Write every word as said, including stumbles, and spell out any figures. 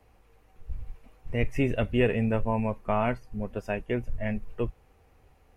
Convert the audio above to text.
Taxis appear in the form of cars, motorcycles and tuk-tuks.